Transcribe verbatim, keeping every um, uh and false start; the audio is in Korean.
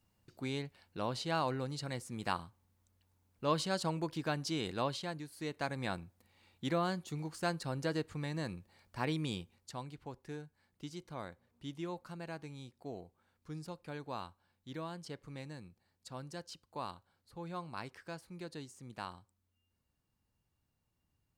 십구일 러시아 언론이 전했습니다. 러시아 정보기관지 러시아 뉴스에 따르면 이러한 중국산 전자제품에는 다리미, 전기포트, 디지털, 비디오 카메라 등이 있고 분석 결과 이러한 제품에는 전자칩과 소형 마이크가 숨겨져 있습니다.